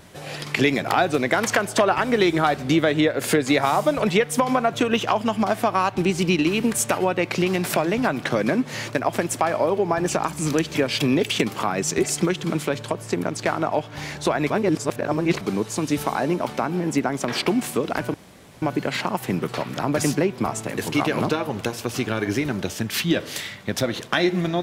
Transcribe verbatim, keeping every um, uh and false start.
Klingen. Also eine ganz, ganz tolle Angelegenheit, die wir hier für Sie haben. Und jetzt wollen wir natürlich auch noch mal verraten, wie Sie die Lebensdauer der Klingen verlängern können. Denn auch wenn zwei Euro meines Erachtens ein richtiger Schnäppchenpreis ist, möchte man vielleicht trotzdem ganz gerne auch so eine Software benutzen und sie vor allen Dingen auch dann, wenn sie langsam stumpf wird, einfach mal wieder scharf hinbekommen. Da haben wir das, den Blade Master im Programm. Es geht ja auch, ne? darum, das, was Sie gerade gesehen haben, das sind vier. Jetzt habe ich einen benutzt.